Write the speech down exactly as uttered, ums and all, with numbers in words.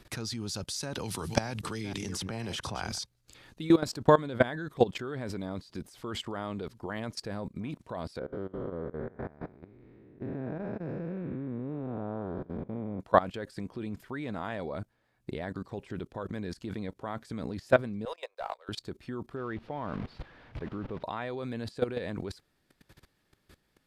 because he was upset over a bad grade in Spanish class. The U S Department of Agriculture has announced its first round of grants to help meat processors. Projects, including three in Iowa. The Agriculture Department is giving approximately seven million dollars to Pure Prairie Farms, the group of Iowa, Minnesota, and Wisconsin.